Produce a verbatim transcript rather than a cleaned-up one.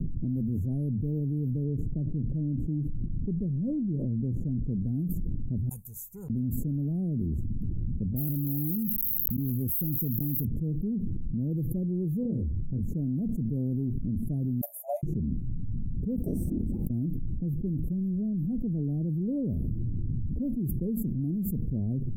and the desirability of their respective currencies, the behavior of their central banks have had disturbing similarities. The bottom line, neither the Central Bank of Turkey nor the Federal Reserve have shown much ability in fighting inflation. Turkey's bank has been printing one heck of a lot of lira. Turkey's basic money supply